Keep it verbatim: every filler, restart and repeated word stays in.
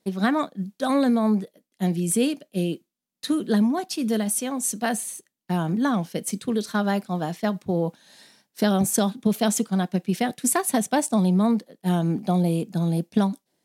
Et vraiment, dans le monde invisible, et toute la moitié de la séance se passe euh, là, en fait. C'est tout le travail qu'on va faire pour faire en sorte, pour faire ce qu'on n'a pas pu faire. Tout ça, ça se passe dans les mondes, euh, dans les, dans les plans